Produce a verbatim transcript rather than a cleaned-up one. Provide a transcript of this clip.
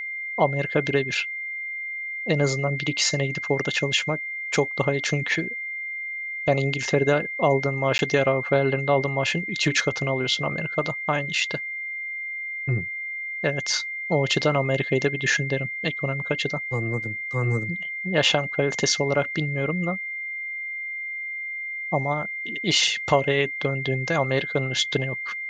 Amerika birebir. En azından bir iki sene gidip orada çalışmak çok daha iyi. Çünkü yani İngiltere'de aldığın maaşı diğer Avrupa yerlerinde aldığın maaşın iki üç katını alıyorsun Amerika'da. Aynı işte. Hı, Evet. O açıdan Amerika'yı da bir düşün derim. Ekonomik açıdan. anladım, anladım. Yaşam kalitesi olarak bilmiyorum da. Ama iş paraya döndüğünde Amerika'nın üstüne yok.